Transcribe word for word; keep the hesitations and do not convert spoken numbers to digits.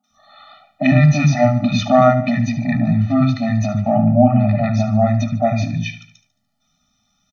Editors have described getting in a first letter from one as a rite of passage.